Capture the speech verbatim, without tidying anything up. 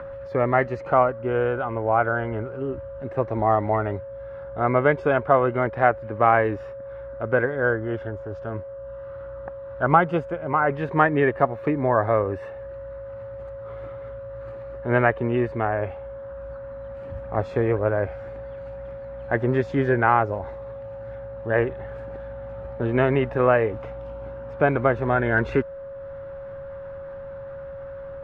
So I might just call it good on the watering and, until tomorrow morning. Um, eventually I'm probably going to have to devise a better irrigation system. I might just, I just might need a couple feet more of hose. And then I can use my, I'll show you what I, I can just use a nozzle, right? There's no need to like spend a bunch of money on shit.